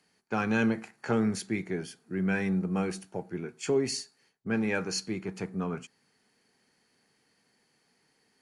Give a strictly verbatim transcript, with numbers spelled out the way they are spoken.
Dynamic cone speakers remain the most popular choice. Many other speaker technologies